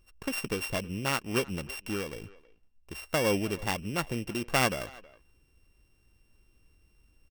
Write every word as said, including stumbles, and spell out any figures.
Chrysippus had not written obscurely. This fellow would have had nothing to be proud of.